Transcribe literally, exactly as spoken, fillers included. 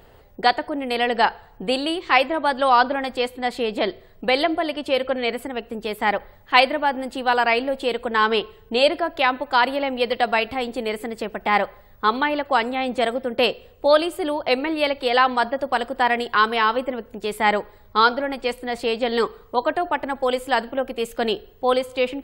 గత కొన్ని నెలలుగా ఢిల్లీ, హైదరాబాద్లో ఆందోళన చేస్తున్న షేజల్ బెల్లంపల్లికి చేరుకుని నిరసన వ్యక్తం చేశారు. హైదరాబాద్ నుంచి ఇవాళ రైల్లో చేరుకున్న ఆమె నేరుగా క్యాంపు కార్యాలయం ఎదుట బైఠాయించి నిరసన చేపట్టారు. అమ్మాయిలకు అన్యాయం జరుగుతుంటే పోలీసులు, ఎమ్మెల్యేలకు ఎలా మద్దతు పలుకుతారని ఆమె ఆవేదన వ్యక్తం చేశారు. ఆందోళన చేస్తున్న షేజల్ను ఒకటో పట్టణ పోలీసులు అదుపులోకి తీసుకుని పోలీస్ స్టేషన్